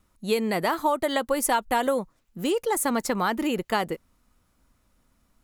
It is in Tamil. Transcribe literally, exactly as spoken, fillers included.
என்னதான் ஹோட்டல்ல போய் சாப்பிட்டாலும் வீட்ல சமைச்ச மாதிரி இருக்காது.